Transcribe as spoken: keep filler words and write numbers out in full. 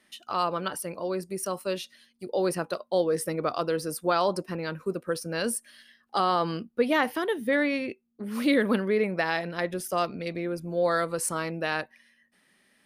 Um, I'm not saying always be selfish. You always have to always think about others as well, depending on who the person is. Um, but yeah, I found it very weird when reading that, and I just thought maybe it was more of a sign that